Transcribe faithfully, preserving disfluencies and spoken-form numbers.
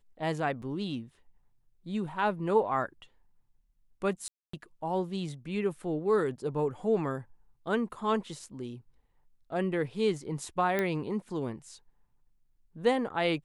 as I believe, you have no art, but speak all these beautiful words about Homer unconsciously under his inspiring influence. Then I